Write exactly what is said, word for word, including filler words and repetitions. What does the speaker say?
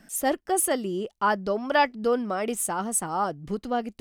ಸರ್ಕಸ್ಸಲ್ಲಿ ಆ ದೊಂಬರಾಟದೋನ್ ಮಾಡಿದ್ ಸಾಹಸ ಅದ್ಭುತ್ವಾಗಿತ್ತು!